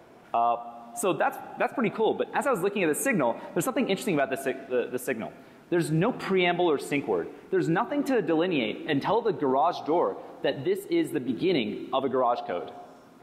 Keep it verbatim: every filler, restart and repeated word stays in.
Uh, so that's, that's pretty cool. But as I was looking at the signal, there's something interesting about the, the, the signal. There's no preamble or sync word. There's nothing to delineate and tell the garage door that this is the beginning of a garage code.